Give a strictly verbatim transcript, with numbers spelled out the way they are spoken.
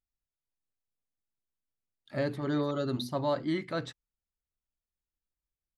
Evet, oraya uğradım. Sabah ilk açık